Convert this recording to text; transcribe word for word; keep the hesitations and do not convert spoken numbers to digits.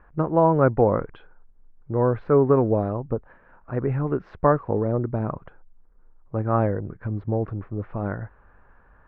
Not long I bore it, nor so little while, but I beheld it sparkle round about, like iron that comes molten from the fire.